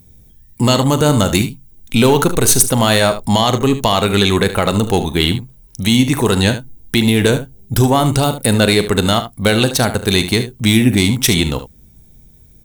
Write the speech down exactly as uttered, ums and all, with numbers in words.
നർമ്മദ നദി ലോകപ്രശസ്തമായ മാർബിൾ പാറകളിലൂടെ കടന്നു പോകുകയും വീതി കുറഞ്ഞ് പിന്നീട് ധുവാന്ധാർ എന്നറിയപ്പെടുന്ന വെള്ളച്ചാട്ടത്തിലേക്ക് വീഴുകയും ചെയ്യുന്നു.